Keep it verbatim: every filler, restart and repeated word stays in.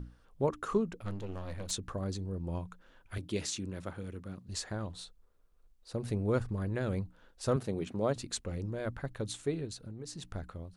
What could underlie her surprising remark, "I guess you never heard about this house"? Something worth my knowing, something which might explain Mayor Packard's fears and Missus Packard.